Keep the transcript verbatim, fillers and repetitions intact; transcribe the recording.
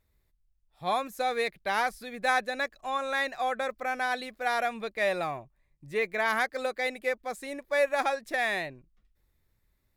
हमसभ एकटा सुविधाजनक ऑनलाइन ऑर्डर प्रणाली प्रारम्भ कयलहुँ जे ग्राहकलोकनिकेँ पसिन्न पड़ि रहल छनि।